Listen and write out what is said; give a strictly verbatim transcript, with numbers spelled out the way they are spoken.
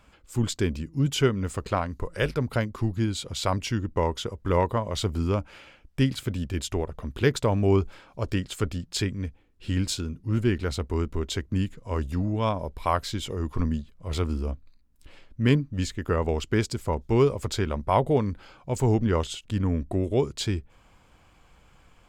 fuldstændig udtømmende forklaring på alt omkring cookies og samtykkebokse og blokker osv. Dels fordi det er et stort og komplekst område, og dels fordi tingene hele tiden udvikler sig både på teknik og jura og praksis og økonomi osv. Men vi skal gøre vores bedste for både at fortælle om baggrunden og forhåbentlig også give nogle gode råd til,